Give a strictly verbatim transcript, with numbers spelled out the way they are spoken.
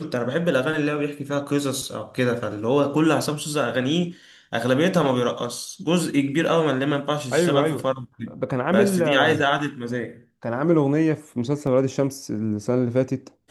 انا بحب الاغاني اللي هو بيحكي فيها قصص او كده، فاللي هو كل عصام صوصه اغانيه اغلبيتها ما بيرقص، جزء كبير قوي من اللي ما ينفعش ايوه، يشتغل في ايوه. فرح. ده كان بس عامل دي عايزه قعده مزاج. كان عامل اغنيه في مسلسل ولاد الشمس السنه اللي فاتت.